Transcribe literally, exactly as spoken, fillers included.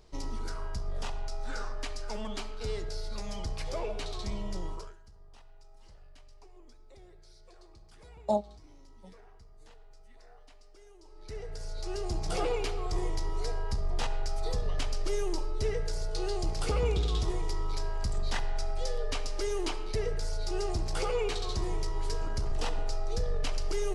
I'm on the edge, I'm on the coast. Oh.